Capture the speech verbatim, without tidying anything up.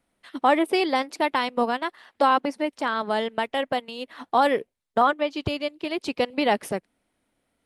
और जैसे लंच का टाइम होगा ना, तो आप इसमें चावल, मटर पनीर और नॉन वेजिटेरियन के लिए चिकन भी रख सकते।